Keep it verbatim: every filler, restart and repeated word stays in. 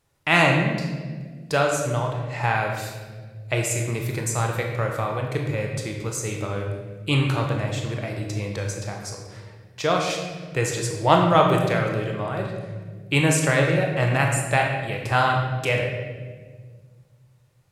and does not have a significant side effect profile when compared to placebo in combination with A D T and docetaxel. Josh, there's just one rub with darolutamide in Australia, and that's that you can't get it.